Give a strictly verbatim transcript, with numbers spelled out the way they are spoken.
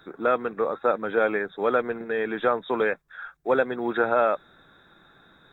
لا من رؤساء مجالس ولا من لجان صلح ولا من وجهاء